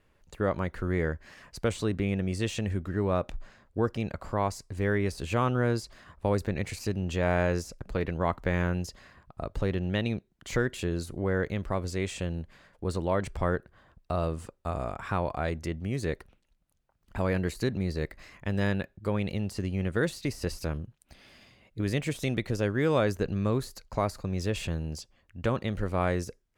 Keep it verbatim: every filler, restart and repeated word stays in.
throughout my career, especially being a musician who grew up working across various genres. I've always been interested in jazz. I played in rock bands, uh, played in many churches where improvisation was a large part of uh, how I did music, how I understood music. And then going into the university system, it was interesting because I realized that most classical musicians don't improvise